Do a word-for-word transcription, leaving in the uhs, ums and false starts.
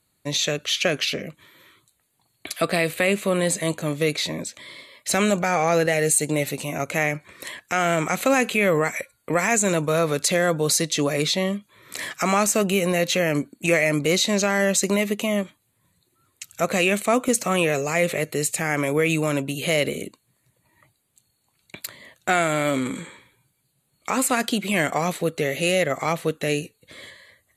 and structure. Okay, faithfulness and convictions. Something about all of that is significant, okay? Um, I feel like you're ri- rising above a terrible situation. I'm also getting that your your ambitions are significant. Okay, you're focused on your life at this time and where you want to be headed. Um, also, I keep hearing off with their head or off with they.